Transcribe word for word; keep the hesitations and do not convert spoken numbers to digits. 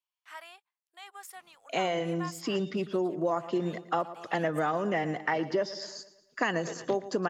and seeing people walking up and around, and I just kind of spoke to